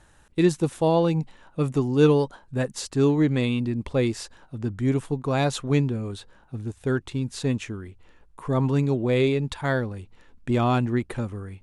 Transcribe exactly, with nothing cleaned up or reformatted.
It is the falling of the little that still remained in place of the beautiful glass windows of the thirteenth century, crumbling away entirely beyond recovery.